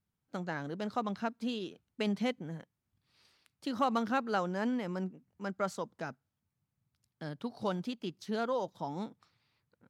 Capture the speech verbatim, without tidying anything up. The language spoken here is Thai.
ต่างๆหรือเป็นข้อบังคับที่เป็นเท็จนะฮะที่ข้อบังคับเหล่านั้นเนี่ยมันมันประสบกับทุกคนที่ติดเชื้อโรคของ